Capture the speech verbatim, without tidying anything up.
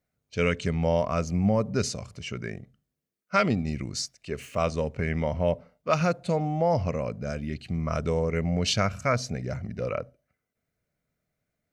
چرا که ما از ماده ساخته شده ایم. همین نیروست که فضاپیماها و حتی ماه را در یک مدار مشخص نگه می دارد.